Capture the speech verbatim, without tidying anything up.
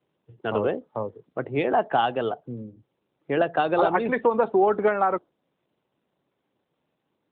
ನಡುವೆ. ಬಟ್ ಹೇಳಕ್ ಆಗಲ್ಲ ಹೇಳಕ್ ಆಗಲ್ಲ ಒಂದಷ್ಟು ಓಟ್ಗಳನ್ನ